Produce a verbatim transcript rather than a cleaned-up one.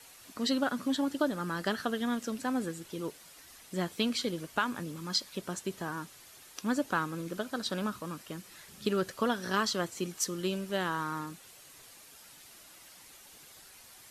כמו שדיבר, כמו שאמרתי קודם, המעגל חברים המצומצם הזה, זה כאילו, זה ה-thing שלי, ופעם אני ממש חיפשתי את ה... מה זה פעם? אני מדברת על השנים האחרונות, כן? כאילו את כל הרעש והצלצולים וה...